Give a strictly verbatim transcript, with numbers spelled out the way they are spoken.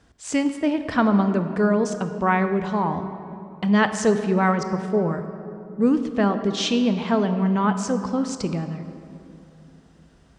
since they had come among the girls of Briarwood Hall, and that so few hours before, Ruth felt that she and Helen were not so close together.